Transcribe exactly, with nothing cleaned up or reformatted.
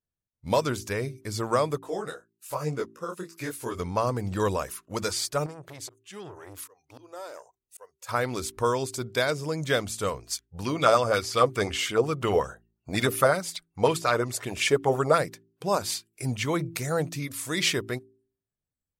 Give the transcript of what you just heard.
Mother's Day is around the corner. Find the perfect gift for the mom in your life with a stunning piece of jewelry from Blue Nile. From timeless pearls to dazzling gemstones, Blue Nile has something she'll adore. Need it fast? Most items can ship overnight. Plus, enjoy guaranteed free shipping